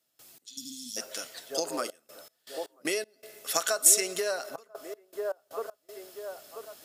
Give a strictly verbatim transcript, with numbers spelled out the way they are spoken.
Aytdi, qo'rqmagin. Men faqat senga bir